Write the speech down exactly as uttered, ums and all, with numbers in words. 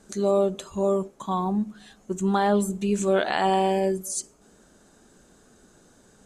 Lord Holcomb with Miles Beaver as